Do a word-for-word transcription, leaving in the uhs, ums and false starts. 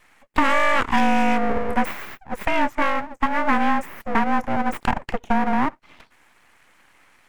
que eh, pues, sí, o sea, tengo varios, varios libros que, que quiero leer.